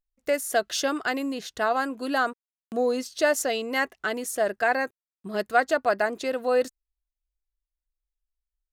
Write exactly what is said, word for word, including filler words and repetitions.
ते सक्षम आनी निश्ठावान गुलाम मुईझच्या सैन्यांत आनी सरकारांत म्हत्वाच्या पदांचेर वयर